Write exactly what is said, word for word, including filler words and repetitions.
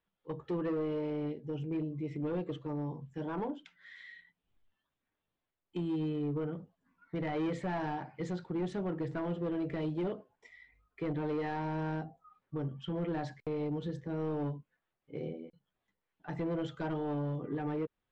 octubre de dos mil diecinueve, que es cuando cerramos. Y bueno, mira, ahí esa, esa es curiosa porque estamos Verónica y yo, que en realidad, bueno, somos las que hemos estado eh, haciéndonos cargo la mayor